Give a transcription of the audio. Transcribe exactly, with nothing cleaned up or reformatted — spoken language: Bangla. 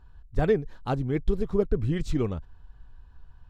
জানেন, আজ মেট্রোতে খুব একটা ভিড় ছিল না।